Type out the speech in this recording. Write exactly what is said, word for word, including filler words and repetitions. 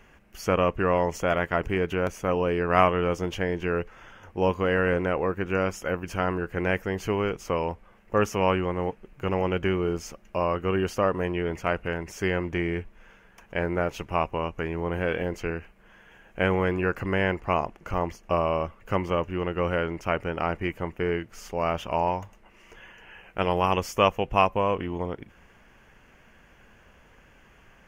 set up your own static I P address. That way your router doesn't change your local area network address every time you're connecting to it. So first of all, you're gonna gonna want to do is uh, go to your start menu and type in C M D, and that should pop up, and you want to hit enter. And when your command prompt comes uh, comes up, you want to go ahead and type in ipconfig slash all, and a lot of stuff will pop up. You want to